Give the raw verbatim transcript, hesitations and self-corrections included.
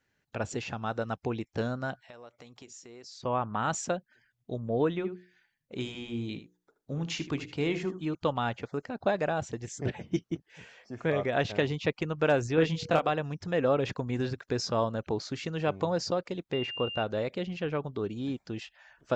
para ser chamada napolitana, ela tem que ser só a massa, o molho e um tipo de queijo e o tomate. Eu falei, cara, qual é a graça disso daí? Fato, acho é. que a gente aqui no Brasil, a gente trabalha muito melhor as comidas do que o pessoal, né? Pô, o sushi no Japão Sim. é só aquele peixe cortado. Aí aqui a gente já joga um Doritos,